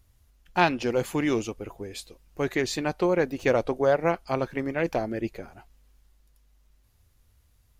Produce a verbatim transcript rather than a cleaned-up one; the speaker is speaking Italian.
Angelo è furioso per questo, poiché il senatore ha dichiarato guerra alla criminalità americana.